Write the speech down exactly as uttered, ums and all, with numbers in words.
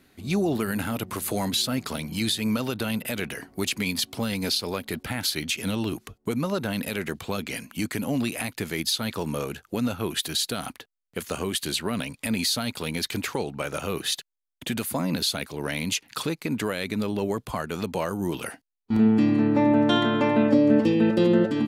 You will learn how to perform cycling using Melodyne Editor, which means playing a selected passage in a loop. With Melodyne Editor plugin, you can only activate cycle mode when the host is stopped. If the host is running, any cycling is controlled by the host. To define a cycle range, click and drag in the lower part of the bar ruler.